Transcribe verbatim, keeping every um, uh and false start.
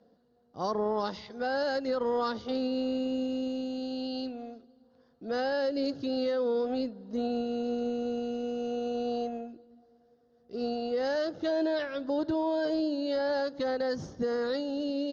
الرحمن الرحيم مالك يوم الدين إياك نعبد وإياك نستعين